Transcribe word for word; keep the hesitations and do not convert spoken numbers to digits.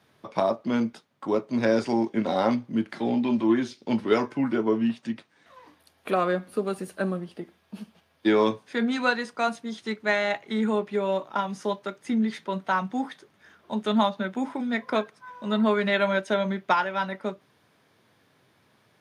Apartment, Gartenhäusl in einem mit Grund und alles und Whirlpool, der war wichtig. Glaube ich, sowas ist immer wichtig. Ja. Für mich war das ganz wichtig, weil ich habe ja am Sonntag ziemlich spontan gebucht und dann haben sie meine Buchung nicht gehabt und dann habe ich nicht einmal selber mit Badewanne gehabt.